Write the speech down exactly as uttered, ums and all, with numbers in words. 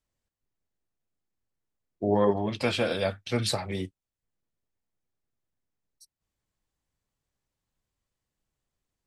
و... وانت شا... يعني تنصح بيه؟